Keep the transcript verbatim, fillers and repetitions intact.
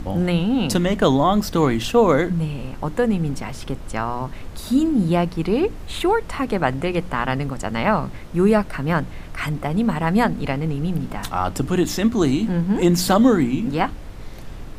네. To make a long story short. 네, 어떤 의미인지 아시겠죠? 긴 이야기를 short하게 만들겠다라는 거잖아요. 요약하면, 간단히 말하면 이라는 의미입니다. Uh, to put it simply, mm-hmm. in summary. Yeah.